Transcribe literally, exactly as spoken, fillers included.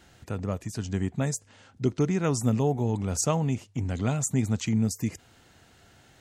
dva tisoč devetnajst doktoriral z nalogo o glasovnih in naglasnih značilnostih